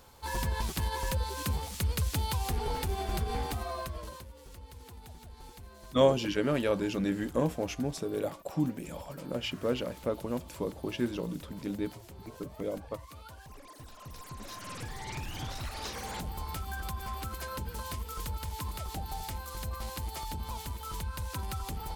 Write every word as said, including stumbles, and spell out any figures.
Non, j'ai jamais regardé, j'en ai vu un, franchement, ça avait l'air cool, mais oh là là, je sais pas, j'arrive pas à accrocher, en fait, faut accrocher ce genre de truc dès le départ, donc ça me regarde pas.